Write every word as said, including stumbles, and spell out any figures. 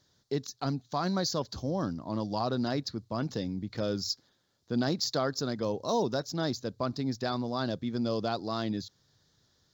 it's I'm find myself torn on a lot of nights with bunting because the night starts and I go, oh, that's nice that bunting is down the lineup, even though that line is